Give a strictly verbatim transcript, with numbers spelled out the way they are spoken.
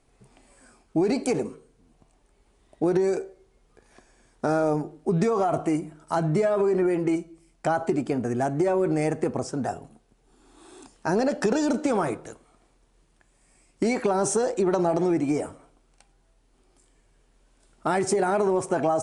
ഒരിക്കലും ഒരു ഉദ്യോഗാർത്ഥി അധ്യാപകന് വേണ്ടി കാത്തിരിക്കേണ്ടതില്ല. അധ്യാപകൻ നേരത്തെ പ്രസൻ്റ് ആകും. അങ്ങനെ കൃത്യമായിട്ട് ഈ ക്ലാസ് ഇവിടെ നടന്നു വരികയാണ്. ആഴ്ചയിൽ ആറ് ദിവസത്തെ ക്ലാസ്